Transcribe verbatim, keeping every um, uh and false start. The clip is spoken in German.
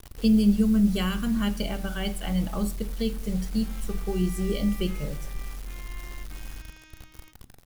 In den jungen Jahren hatte er bereits einen ausgeprägten Trieb zur Poesie entwickelt.